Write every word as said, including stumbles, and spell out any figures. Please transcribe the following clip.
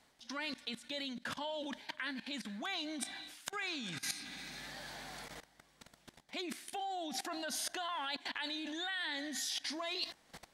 strength. It's getting cold and his wings freeze. He falls from the sky and he lands straight